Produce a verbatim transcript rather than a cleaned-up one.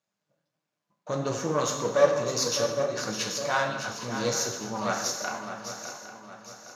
Quando furono scoperti dai sacerdoti francescani, alcuni di essi furono arrestati.